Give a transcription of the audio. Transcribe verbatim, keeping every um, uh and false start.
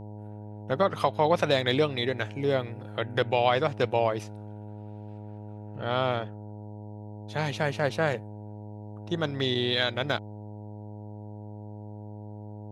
แล้วก็เขาเขาก็แสดงในเรื่องนี้ด้วยนะเรื่อง The Boys ป่ะ The Boys อ่าใช่ใช่ใช่ใช่ที่มันมีอันนั้นอ่ะ